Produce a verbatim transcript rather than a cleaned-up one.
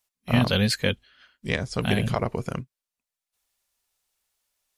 Yeah, um, that is good. Yeah, so I'm getting um, caught up with him.